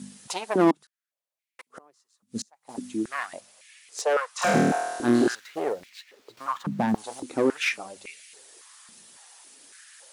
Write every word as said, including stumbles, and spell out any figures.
Even after the crisis of the second of July, Sarah Taylor and his adherents did not abandon the coalition idea.